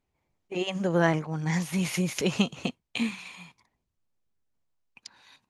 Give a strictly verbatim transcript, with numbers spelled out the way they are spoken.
Sin duda alguna, sí, sí, sí.